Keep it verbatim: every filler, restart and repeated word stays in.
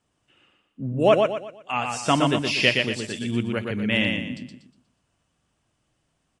What, what are some of the checklists that you would recommend